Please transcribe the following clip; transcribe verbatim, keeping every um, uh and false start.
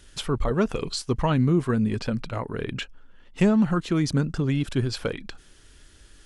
As for Pirithous, the prime mover in the attempted outrage, him Hercules meant to leave to his fate.